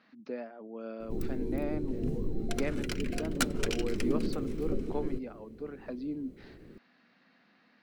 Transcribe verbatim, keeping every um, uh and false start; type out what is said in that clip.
إبداع و وفنان و وجامد جدًا، وبيوصّل الدور الكوميدي أو الدور الحزين